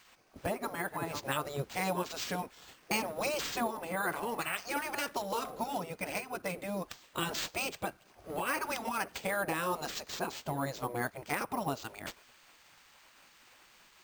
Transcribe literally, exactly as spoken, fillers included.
Bank of America wants, now the U K wants to sue, and we sue them here at home. And I, you don't even have to love Google. You can hate what they do on speech, but why do we want to tear down the success stories of American capitalism here?